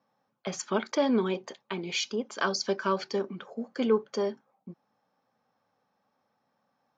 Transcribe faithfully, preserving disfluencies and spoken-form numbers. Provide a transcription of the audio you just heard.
Es folgte erneut eine stets ausverkaufte und hochgelobte